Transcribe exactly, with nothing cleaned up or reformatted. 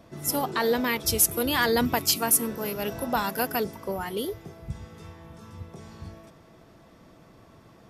So అల్లం add చేసుకొని అల్లం పచ్చివాసన పోయే వరకు బాగా కలుపుకోవాలి.